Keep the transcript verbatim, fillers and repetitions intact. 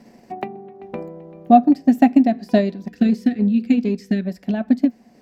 Welcome to the second episode of the Closer and U K Data Service Collaborative